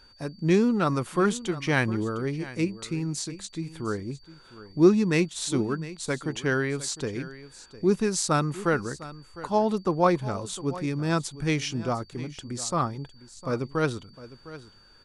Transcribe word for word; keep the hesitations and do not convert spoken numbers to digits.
At noon on the first of January, eighteen sixty-three, William H. Seward, Secretary of State, with his son Frederick, called at the White House with the emancipation document to be signed by the President.